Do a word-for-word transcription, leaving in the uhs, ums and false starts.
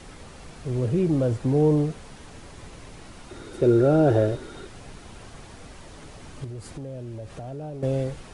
वही मज़मून चल रहा है जिसमें अल्लाह ताला ने